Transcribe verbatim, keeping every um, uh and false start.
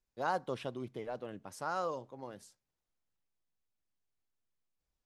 gato? ¿Ya tuviste gato en el pasado? ¿Cómo es?